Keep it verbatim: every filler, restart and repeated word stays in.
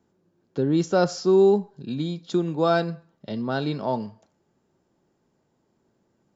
Teresa Hsu Lee Choon Guan and Mylene Ong